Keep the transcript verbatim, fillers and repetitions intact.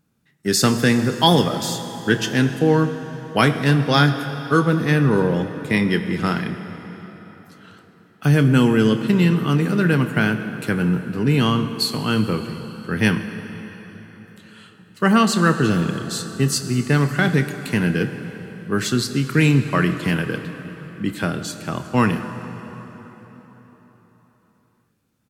is something that all of us, rich and poor, white and black, urban and rural, can get behind. I have no real opinion on the other Democrat, Kevin DeLeon, so I am voting for him. For House of Representatives, it's the Democratic candidate versus the Green Party candidate, because California.